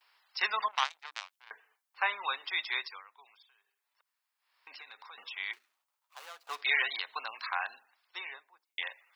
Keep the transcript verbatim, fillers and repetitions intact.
前总统马英九表示，蔡英文拒绝九二共识，今天的困局，还要求别人也不能谈，令人不解。